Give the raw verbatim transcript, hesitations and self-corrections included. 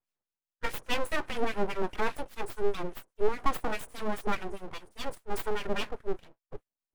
Els temps del període democràtic són semblant i moltes de les seues bones intencions no s'han arribat a complir.